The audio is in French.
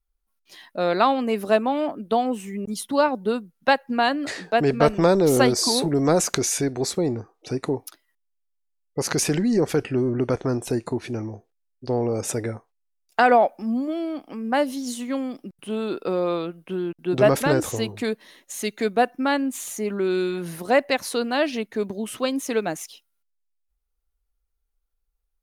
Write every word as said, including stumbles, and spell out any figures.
Heu, là, on est vraiment dans une histoire de Batman, Mais Batman Batman, euh, sous psycho. le masque, c'est Bruce Wayne, Psycho. Parce que c'est lui, en fait, le, le Batman Psycho, finalement, dans la saga. Alors, mon ma vision de, heu, de de De ma Batman, fenêtre. c'est hein. que c'est que Batman, c'est le vrai personnage et que Bruce Wayne, c'est le masque.